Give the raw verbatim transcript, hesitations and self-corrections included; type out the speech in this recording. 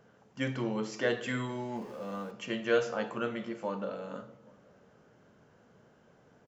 due to schedule uh changes I couldn't make it for the